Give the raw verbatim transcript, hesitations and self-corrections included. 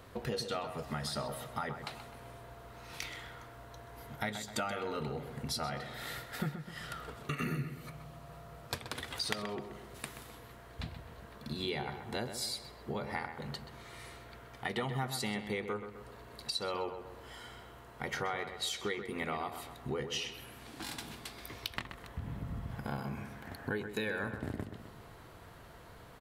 pissed off with myself. I I just died a little inside. So yeah, that's what happened. I don't have sandpaper, so I tried scraping it off, which um, right there